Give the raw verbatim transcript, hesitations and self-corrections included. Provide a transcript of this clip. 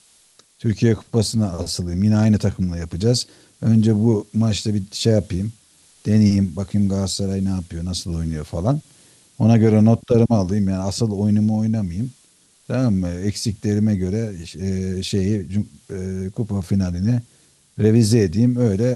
Türkiye Kupası'na asılayım. Yine aynı takımla yapacağız. Önce bu maçta bir şey yapayım. Deneyeyim. Bakayım Galatasaray ne yapıyor, nasıl oynuyor falan. Ona göre notlarımı alayım. Yani asıl oyunumu oynamayayım. Tamam mı? Eksiklerime göre e, şeyi cum- e, kupa finalini revize edeyim. Öyle